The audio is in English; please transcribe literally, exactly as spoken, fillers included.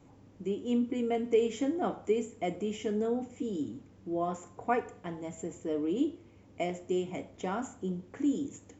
the implementation of this additional fee was quite unnecessary as they had just increased